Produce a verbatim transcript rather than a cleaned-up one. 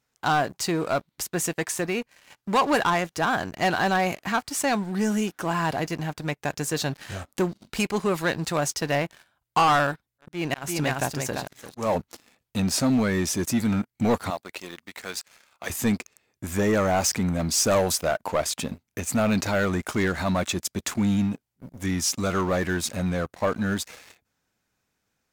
uh, to a specific city, what would I have done? And and I have to say, I'm really glad I didn't have to make that decision. Yeah. The people who have written to us today are being asked, being to, make asked to make that decision. Well, in some ways, it's even more complicated because I think they are asking themselves that question. It's not entirely clear how much it's between these letter writers and their partners.